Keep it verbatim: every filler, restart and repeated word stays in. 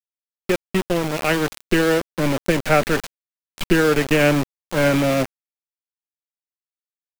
get people in the Irish spirit and the Saint Patrick's spirit again, and uh,